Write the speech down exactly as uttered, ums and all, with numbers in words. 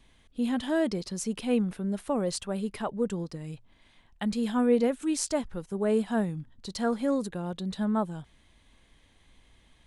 He had heard it as he came from the forest where he cut wood all day, and he hurried every step of the way home to tell Hildegard and her mother.